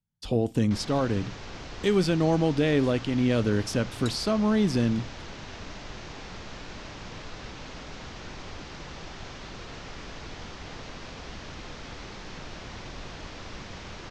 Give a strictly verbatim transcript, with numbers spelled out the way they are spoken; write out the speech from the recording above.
this whole thing started. It was a normal day like any other, except for some reason